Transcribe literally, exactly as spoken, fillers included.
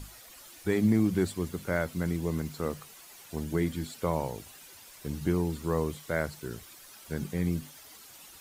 They knew this was the path many women took when wages stalled and bills rose faster than any